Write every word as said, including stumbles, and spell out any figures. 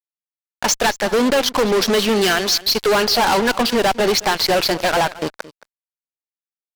Es tracta d'un dels cúmuls més llunyans, situant-se a una considerable distància del centre galàctic.